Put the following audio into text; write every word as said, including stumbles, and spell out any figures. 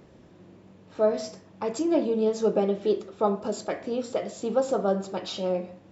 first I think the unions will benefit from perspectives that the civil servants might share